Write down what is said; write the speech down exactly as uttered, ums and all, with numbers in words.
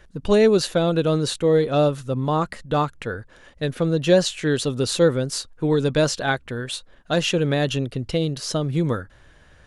The play was founded on the story of the Mock Doctor, and from the gestures of the servants, who were the best actors, I should imagine contained some humor.